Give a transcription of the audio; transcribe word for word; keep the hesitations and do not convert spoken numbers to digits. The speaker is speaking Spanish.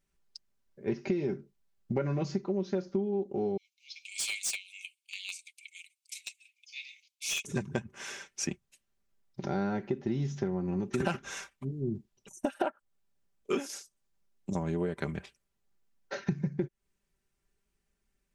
Es que, bueno, no sé cómo seas tú o... Sí. Ah, qué triste, hermano. No tiene que... Mm. No, yo voy a cambiar.